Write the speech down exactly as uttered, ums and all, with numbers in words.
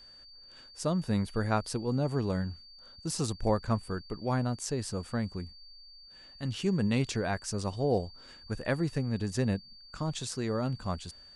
Some things perhaps it will never learn. This is a poor comfort, but why not say so frankly? And human nature acts as a whole, with everything that is in it, consciously or unconsciously.